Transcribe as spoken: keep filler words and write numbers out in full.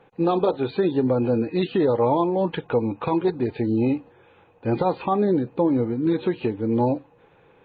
number to say Yimbandan, Ishi around long to come, conquer the thing, then that's honey in the tongue of it, Nitsuke, no.